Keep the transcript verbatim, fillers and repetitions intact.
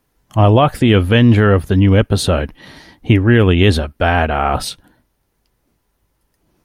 I like the Avenger of the new episode. He really is a badass.